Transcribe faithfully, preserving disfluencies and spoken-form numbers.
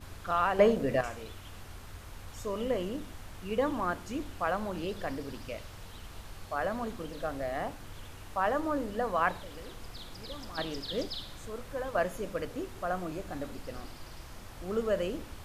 காலை விடாதே. சொல்லை இடம் மாற்றி பழமொழியை கண்டுபிடிக்க. பழமொழி கொடுத்துருக்காங்க. பழமொழி உள்ள வார்த்தைகள் இடம் மாறி இருக்கு. சொற்களை வரிசைப்படுத்தி பழமொழியை கண்டுபிடிக்கணும். உழுவதை